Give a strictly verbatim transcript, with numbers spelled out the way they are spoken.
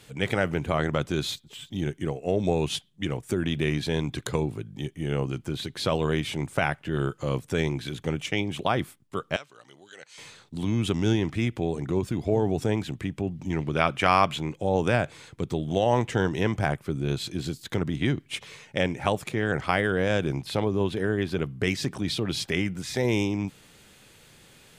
Nick and I have been talking about this, you know, you know, almost, you know, thirty days into COVID, you, you know, that this acceleration factor of things is going to change life forever. I mean, we're going to lose a million people and go through horrible things and people, you know, without jobs and all that. But the long-term impact for this is it's going to be huge. And healthcare and higher ed and some of those areas that have basically sort of stayed the same